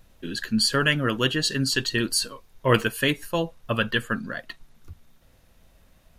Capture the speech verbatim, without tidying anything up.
concerning religious institutes or the faithful of a different rite.